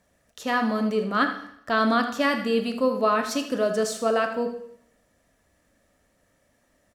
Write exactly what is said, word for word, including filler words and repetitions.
ख्या मन्दिरमा कामाख्या देवीको वार्षिक रजस्वलाको